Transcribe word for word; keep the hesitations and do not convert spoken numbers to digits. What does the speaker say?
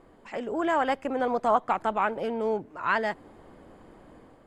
الأولى، ولكن من المتوقع طبعا أنه على